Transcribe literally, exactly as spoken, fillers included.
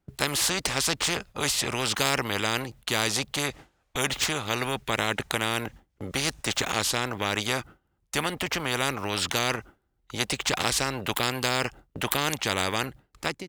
تَمہِ سۭتۍ ہسا چھِ أسۍ روزگار مِلان کیٛازِ کہِ أڑۍ چھِ حلوٕ پراٹہٕ کٕنان بِہِتھ تہِ چھِ آسان واریاہ تِمن تہِ چھُ مِلان روزگار ییٚتِکۍ چھِ آسان دُکاندار دُکان چلاوان تَتہِ